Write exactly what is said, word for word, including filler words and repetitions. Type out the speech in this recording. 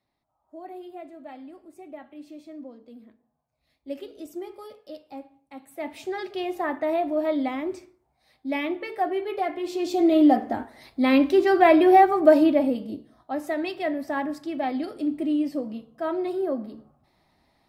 हो रही है जो वैल्यू, उसे डेप्रिसिएशन बोलते हैं। लेकिन इसमें कोई एक्सेप्शनल केस आता है, वो है लैंड। लैंड पे कभी भी डेप्रिसिएशन नहीं लगता, लैंड की जो वैल्यू है वो वही रहेगी और समय के अनुसार उसकी वैल्यू इंक्रीज होगी, कम नहीं होगी।